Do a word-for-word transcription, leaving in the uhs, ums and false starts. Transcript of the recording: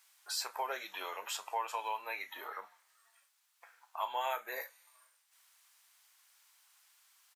spora gidiyorum, spor salonuna gidiyorum. Ama abi